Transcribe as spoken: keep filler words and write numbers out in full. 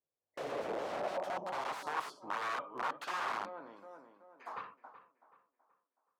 Process were returning.